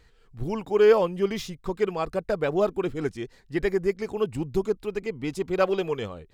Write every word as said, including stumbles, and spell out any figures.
ভুল করে অঞ্জলি শিক্ষকের মার্কারটা ব্যবহার করে ফেলেছে, যেটাকে দেখলে কোনও যুদ্ধক্ষেত্র থেকে বেঁচে ফেরা বলে মনে হয়।